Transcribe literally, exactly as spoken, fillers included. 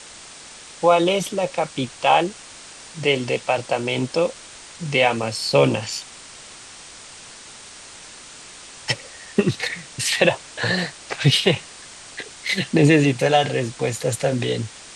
¿Cuál es la capital del departamento de Amazonas? Espera, porque necesito las respuestas también.